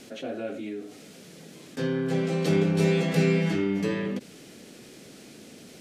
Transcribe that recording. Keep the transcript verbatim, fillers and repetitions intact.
But I love you.